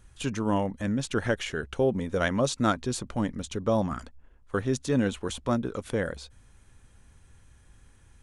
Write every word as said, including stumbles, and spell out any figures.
Mister Jerome and Mister Heckscher told me that I must not disappoint Mister Belmont, for his dinners were splendid affairs.